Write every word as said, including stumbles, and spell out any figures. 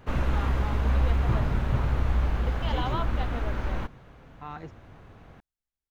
इसके अलावा आप क्या क्या करते हैं? हाँ इस